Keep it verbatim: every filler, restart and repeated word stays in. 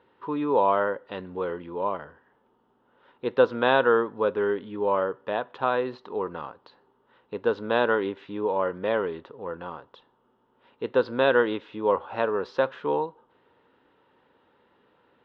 who you are and where you are. It doesn't matter whether you are baptized or not. It doesn't matter if you are married or not. It doesn't matter if you are heterosexual